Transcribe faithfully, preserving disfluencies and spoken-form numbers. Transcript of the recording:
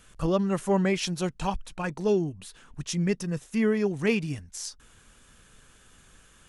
Columnar formations are topped by globes, which emit an ethereal radiance.